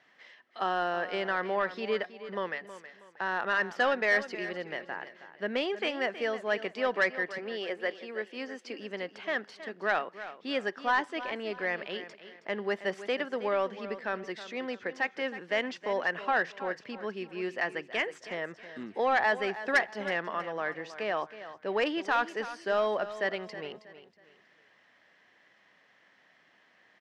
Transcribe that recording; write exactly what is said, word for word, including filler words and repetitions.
uh, in our more heated moments. Uh, I'm so embarrassed to even admit that. The main thing that feels like a deal breaker to me is that he refuses to even attempt to grow. He is a classic Enneagram eight, and with the state of the world, he becomes extremely protective, vengeful, and harsh towards people he views as against him mm. or as a threat to him on a larger scale. The way he talks is so upsetting to me.